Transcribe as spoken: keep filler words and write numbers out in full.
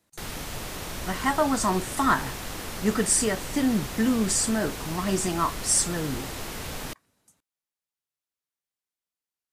The heather was on fire. You could see a thin blue smoke rising up slowly.